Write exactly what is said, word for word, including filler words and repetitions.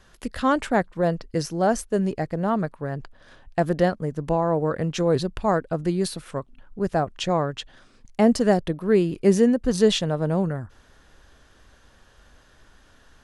The contract rent is less than the economic rent. Evidently, the borrower enjoys a part of the usufruct without charge, and to that degree is in the position of an owner.